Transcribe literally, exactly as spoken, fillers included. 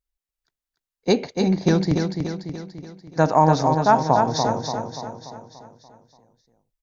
Ik tink hieltyd dat alles wol taffalle sil.